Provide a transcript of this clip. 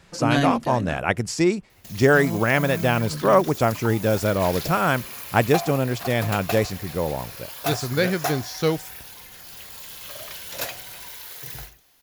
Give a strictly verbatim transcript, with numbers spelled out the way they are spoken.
signed off on that. I could see Jerry ramming it down his throat, which I'm sure he does that all the time. I just don't understand how Jason could go along with that. Listen, they have been so